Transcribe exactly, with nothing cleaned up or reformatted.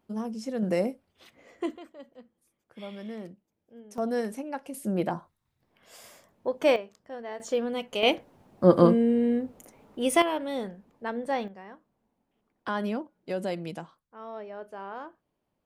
그건 하기 싫은데. 그러면은 음. 저는 생각했습니다. 오케이. 그럼 내가 질문할게. 어, 어. 음, 이 사람은 남자인가요? 아니요, 여자입니다. 어, 여자.